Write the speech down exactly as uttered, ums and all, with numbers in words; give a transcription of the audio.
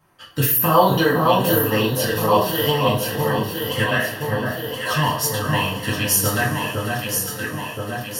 The founder of the later of Quebec, Quebec, caused the name to be selected.